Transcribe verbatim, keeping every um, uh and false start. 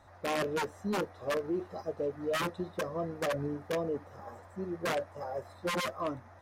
بررسی تاریخ ادبیات جهان و میزان تأثیر و تأثر آن